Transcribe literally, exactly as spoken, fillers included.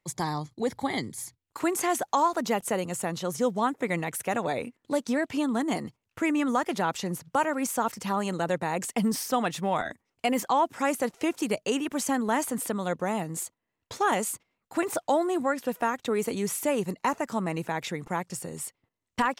style with Quince. Quince has all the jet-setting essentials you'll want for your next getaway, like European linen, premium luggage options, buttery soft Italian leather bags, and so much more. And is all priced at fifty to eighty percent less than similar brands. Plus, Quince only works with factories that use safe and ethical manufacturing practices. Pack